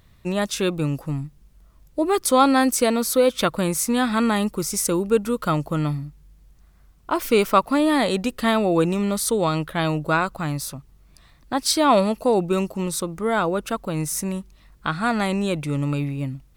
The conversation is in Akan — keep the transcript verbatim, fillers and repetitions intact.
ni akyerɛ benkum. Wobɛtoa nanteɛ no so atwa kwansini ahanan kosi sɛ wobɛduru kanko no ho. Afei fa kwan a edi kan wɔ w'anim no so wɔ nkran gua kwan so. Na kyea wo ho kɔ wo benkum so bere a watwa kwansini ahanan ne aduonum awie no.